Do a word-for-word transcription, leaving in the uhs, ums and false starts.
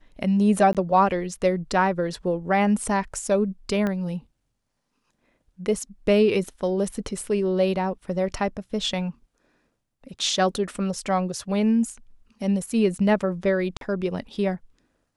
and these are the waters their divers will ransack so daringly. This bay is felicitously laid out for their type of fishing. It's sheltered from the strongest winds, and the sea is never very turbulent here.